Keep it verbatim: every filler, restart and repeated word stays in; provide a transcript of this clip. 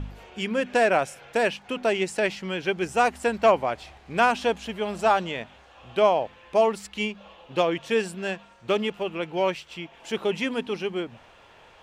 I my teraz też tutaj jesteśmy, żeby zaakcentować nasze przywiązanie do Polski, do ojczyzny, do niepodległości. Przychodzimy tu, żeby